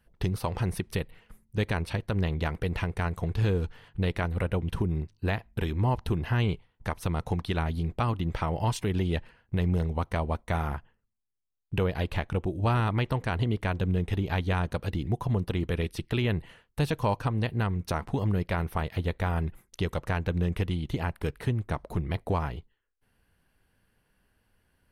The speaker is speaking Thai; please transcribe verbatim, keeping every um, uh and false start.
ถึง สองพันสิบเจ็ด ด้วยการใช้ตำแหน่งอย่างเป็นทางการของเธอในการระดมทุนและหรือมอบทุนให้กับสมาคมกีฬายิงเป้าดินเผาออสเตรเลียในเมืองวากาวากาโดย ไอ แคค ระบุว่าไม่ต้องการให้มีการดำเนินคดีอาญากับอดีตมุขมนตรีเบเรจิเกลียนแต่จะขอคำแนะนำจากผู้อำนวยการฝ่ายอัยการเกี่ยวกับการดำเนินคดีที่อาจเกิดขึ้นกับคุณแม็กไกวร์